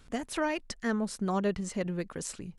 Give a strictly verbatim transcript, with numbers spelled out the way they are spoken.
"That's right," Amos nodded his head vigorously.